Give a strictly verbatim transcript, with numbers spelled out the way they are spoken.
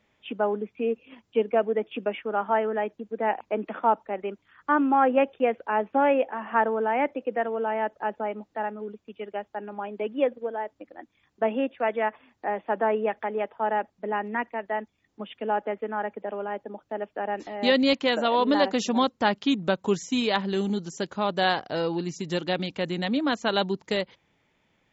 چی به ولسی جرگه بوده چی به شوراهای ولایتی بوده انتخاب کردیم. اما یکی از اعضای هر ولایتی که در ولایت اعضای محترم ولسی جرگه هستند نمایندگی از ولایت میکنند، به هیچ وجه صدای اقلیت ها را بلند نکردن، مشکلات از اینا را که در ولایت مختلف دارن. یعنی یکی از عوامل که شما تاکید به کرسی اهل اونود سکها در ولسی جرگه میکردین، نمی مسئله بود که